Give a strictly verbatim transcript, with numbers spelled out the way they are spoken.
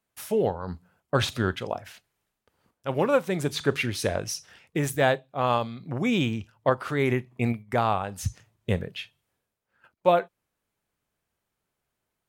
form our spiritual life. And one of the things that Scripture says is that um, we are created in God's image. But